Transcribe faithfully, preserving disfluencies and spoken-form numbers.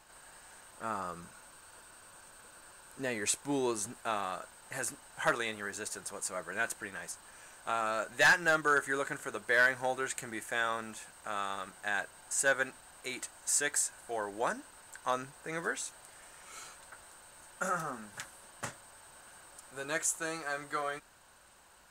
Um, now your spool is, uh, has hardly any resistance whatsoever, and that's pretty nice. Uh, that number, if you're looking for the bearing holders, can be found um, at seven eight six four one on Thingiverse. The next thing I'm going